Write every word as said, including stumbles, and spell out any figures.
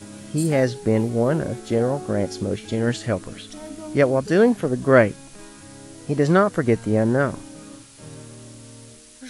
He has been one of General Grant's most generous helpers. Yet while doing for the great, he does not forget the unknown.